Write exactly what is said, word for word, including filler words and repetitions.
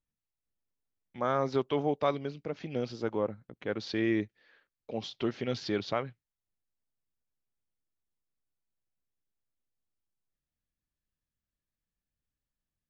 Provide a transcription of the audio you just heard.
Mas eu tô voltado mesmo para finanças agora. Eu quero ser consultor financeiro, sabe?